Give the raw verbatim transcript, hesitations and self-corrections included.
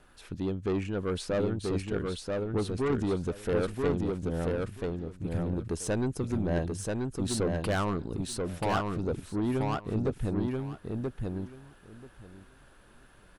for the invasion of our southern sisters was worthy of the fair fame of the fair fame of becoming the descendants of the men descendants who so gallantly who so fought for the freedom, independence, independence